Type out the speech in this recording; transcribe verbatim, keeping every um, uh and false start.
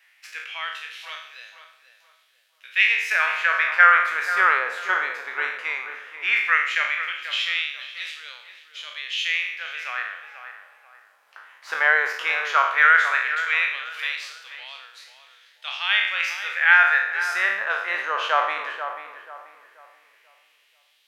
departed from them. The thing itself shall be carried to Assyria as tribute to the great king. Ephraim shall be put to shame, and Israel shall be ashamed of his idol. Samaria's king shall perish like a twig on the face of the waters. The high places of Aven, the sin of Israel shall be